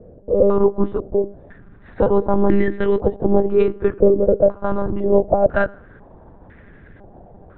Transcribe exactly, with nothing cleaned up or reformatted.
रोखू शकतो. सर्वसामान्य सर्व कस्टमर हे पेट्रोल भरत असताना झिरो पाहतात.